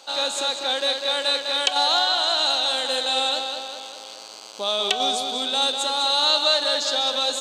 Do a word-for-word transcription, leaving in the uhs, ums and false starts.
कसा कडकड कडाडला पाऊस फुलाचा वर्षाव